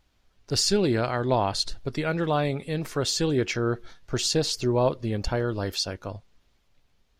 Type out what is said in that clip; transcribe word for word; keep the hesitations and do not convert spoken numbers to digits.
The cilia are lost, but the underlying infraciliature persists throughout the entire life cycle.